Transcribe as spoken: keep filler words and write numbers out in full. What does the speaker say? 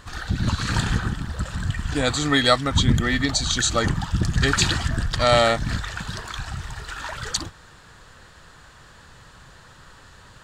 Yeah, it doesn't really have much ingredients, it's just like it. Uh,